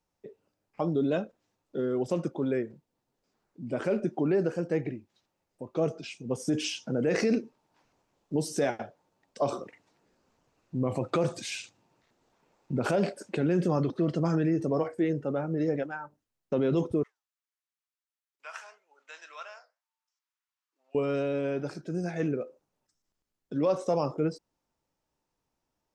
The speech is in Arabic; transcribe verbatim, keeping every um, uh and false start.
الحمد لله. آه، وصلت الكليه. دخلت الكليه، دخلت اجري، فكرتش، ما بصيتش انا داخل نص ساعه اتاخر، ما فكرتش. دخلت كلمت مع الدكتور، طب اعمل ايه، طب اروح فين، طب اعمل ايه يا جماعه، طب يا دكتور. دخل واداني الورقه، ودخلت ابتديت احل بقى. الوقت طبعا خلص.